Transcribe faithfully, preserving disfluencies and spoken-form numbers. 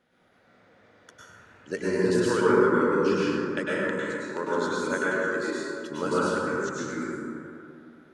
The historical revolution against workers' factories to mass produce.